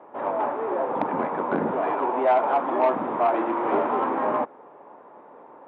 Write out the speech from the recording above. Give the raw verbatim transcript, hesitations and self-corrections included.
It'll be out, out the market by you.